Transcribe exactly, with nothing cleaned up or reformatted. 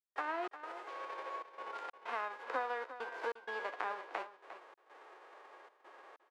I have curler